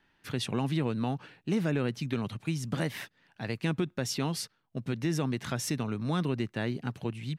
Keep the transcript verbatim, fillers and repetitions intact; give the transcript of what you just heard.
frais sur l'environnement, les valeurs éthiques de l'entreprise. Bref, avec un peu de patience, on peut désormais tracer dans le moindre détail un produit